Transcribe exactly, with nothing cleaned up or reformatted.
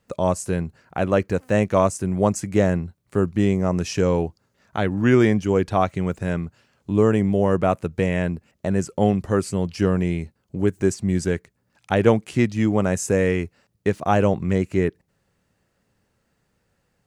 Austin. I'd like to thank Austin once again for being on the show. I really enjoyed talking with him, learning more about the band and his own personal journey with this music. I don't kid you when I say, if I don't make it,